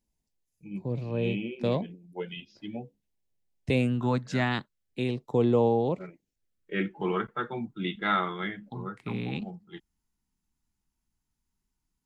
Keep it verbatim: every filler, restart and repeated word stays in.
Correcto. Ujú, buenísimo. Tengo Ya. ya el color. Bueno, el color está complicado, ¿eh? El color Ok. está un poco complicado.